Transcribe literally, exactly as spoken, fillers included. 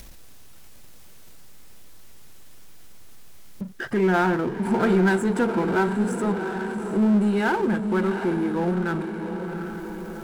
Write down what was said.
Claro, oye, me has hecho acordar justo un día, me acuerdo que llegó una